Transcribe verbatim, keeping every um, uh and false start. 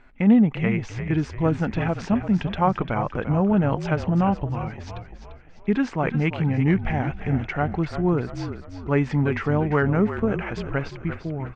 In any case, it is pleasant to have something to talk about that no one else has monopolized. It is like making a new path in the trackless woods, blazing the trail where no foot has pressed before.